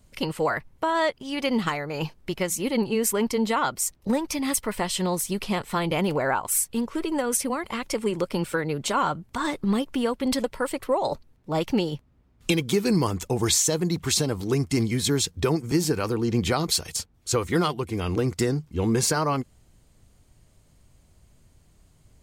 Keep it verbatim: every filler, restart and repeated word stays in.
looking for. But you didn't hire me because you didn't use LinkedIn Jobs. LinkedIn has professionals you can't find anywhere else, including those who aren't actively looking for a new job, but might be open to the perfect role, like me. In a given month, over seventy percent of LinkedIn users don't visit other leading job sites. So if you're not looking on LinkedIn, you'll miss out on...